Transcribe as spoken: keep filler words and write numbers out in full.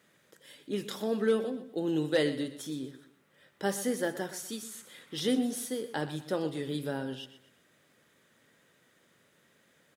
Ils trembleront aux nouvelles de Tyr. Passez à Tarsis, gémissez, habitants du rivage.